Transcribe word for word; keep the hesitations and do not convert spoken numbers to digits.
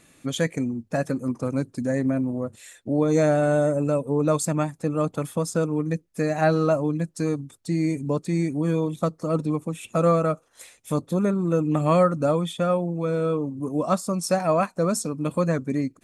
مشاكل بتاعت الإنترنت دايما و... ويا لو... ولو سمحت الراوتر فصل والنت علق والنت بطيء بطيء والخط الأرضي ما فيهوش حرارة. فطول النهار دوشة و... و... وأصلا ساعة واحدة بس اللي بناخدها بريك.